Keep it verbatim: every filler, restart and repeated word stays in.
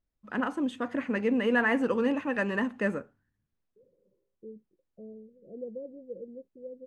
انا اصلا مش فاكره احنا جبنا ايه، لا انا عايزه الاغنيه اللي احنا غنيناها بكذا. انا برضه بقول لك